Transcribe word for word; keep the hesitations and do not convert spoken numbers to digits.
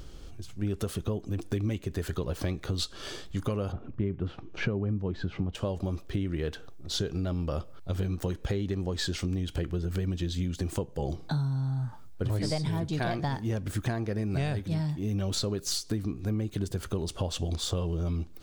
It's real difficult. They, they make it difficult, I think, because you've got to be able to show invoices from a twelve-month period, a certain number of invoice, paid invoices from newspapers of images used in football. Uh, but if so you, then how do you get that? Yeah, but if you can't get in there, yeah. you, can, yeah. you know, so it's they they make it as difficult as possible. So um,